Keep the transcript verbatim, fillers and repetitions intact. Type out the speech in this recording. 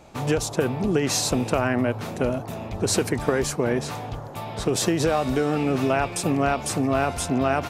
Just had leased some time at uh, Pacific Raceways. So she's out doing the laps and laps and laps and laps.